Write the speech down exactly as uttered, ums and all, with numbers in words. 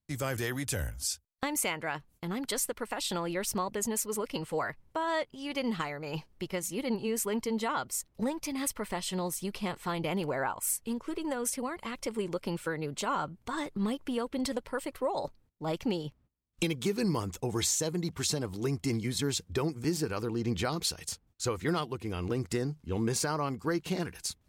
fifty-five day returns. I'm Sandra, and I'm just the professional your small business was looking for. But you didn't hire me because you didn't use LinkedIn Jobs. LinkedIn has professionals you can't find anywhere else, including those who aren't actively looking for a new job, but might be open to the perfect role, like me. In a given month, over seventy percent of LinkedIn users don't visit other leading job sites. So if you're not looking on LinkedIn, you'll miss out on great candidates